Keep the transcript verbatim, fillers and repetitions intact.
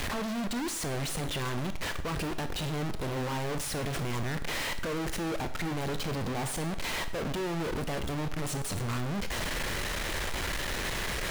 "How do you do, sir?" said Johnny, walking up to him in a wild sort of manner, going through a premeditated lesson, but doing it without any presence of mind.